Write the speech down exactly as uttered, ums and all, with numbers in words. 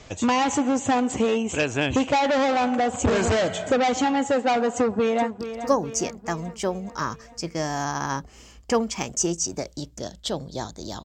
Maestro dos Santos Reis. Presente. Ricardo Rolando da Silva. Presente. Sebastião Venceslau da Silveira. 构建当中啊，这个中产阶级的一个重要的要